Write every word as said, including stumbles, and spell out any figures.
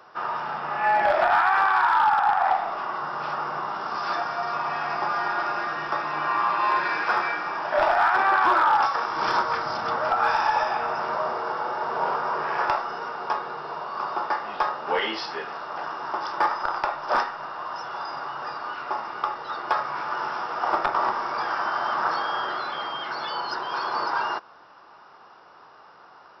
Wasted.